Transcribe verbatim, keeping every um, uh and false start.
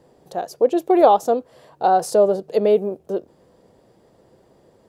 test, which is pretty awesome. Uh, so the, it made the